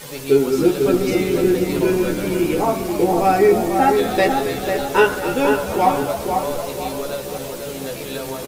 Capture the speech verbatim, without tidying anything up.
De le premier aura une tête, un, deux, trois.